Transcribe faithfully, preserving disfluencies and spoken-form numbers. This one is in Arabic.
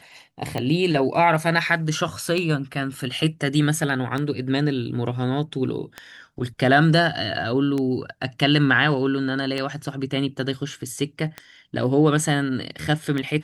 اخليه لو اعرف انا حد شخصيا كان في الحتة دي مثلا وعنده ادمان المراهنات وال- والكلام ده، اقول له اتكلم معاه واقول له ان انا ليا واحد صاحبي تاني ابتدى يخش في السكة. لو هو مثلا خف من الحتة